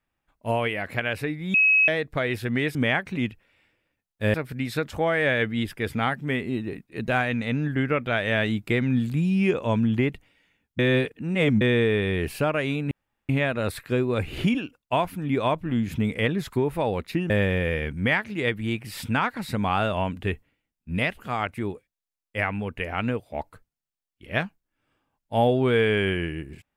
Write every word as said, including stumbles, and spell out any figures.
Og jeg kan altså lige have et par sms mærkeligt. Altså, fordi så tror jeg, at vi skal snakke med... Der er en anden lytter, der er igennem lige om lidt. Øh, nem, øh, så er der en her, der skriver, helt offentlig oplysning, alle skuffer over tid. Øh, mærkeligt, at vi ikke snakker så meget om det. Natradio er moderne rock. Ja. Og øh,